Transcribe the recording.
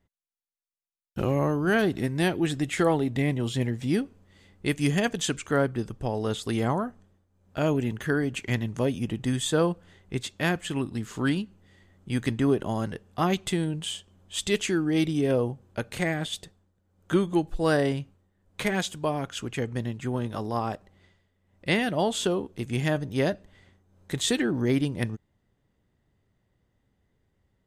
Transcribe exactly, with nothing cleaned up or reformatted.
All right, and that was the Charlie Daniels interview. If you haven't subscribed to the Paul Leslie Hour, I would encourage and invite you to do so. It's absolutely free. You can do it on iTunes, Stitcher Radio, Acast, Google Play, CastBox, which I've been enjoying a lot. And also, if you haven't yet, consider rating and